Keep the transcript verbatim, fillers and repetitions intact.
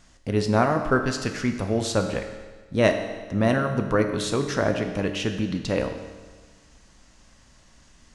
It is not our purpose to treat the whole subject, yet the manner of the break was so tragic that it should be detailed.